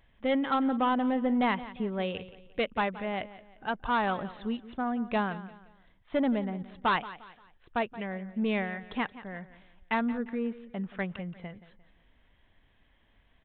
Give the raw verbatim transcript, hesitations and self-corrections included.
Then on the bottom of the nest he laid, bit by bit, a pile of sweet-smelling gums, cinnamon and spice, spikenard, myrrh, camphor, ambergris, and frankincense.